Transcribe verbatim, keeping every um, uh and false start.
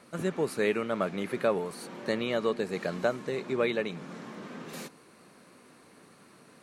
Además de poseer una magnífica voz, tenía dotes de cantante y bailarín.